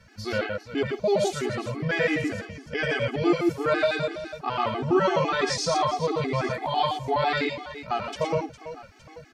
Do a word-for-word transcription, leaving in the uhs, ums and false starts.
The upholstery was amazing. It had blue thread, um, real nice soft looking like off-white uh, taupe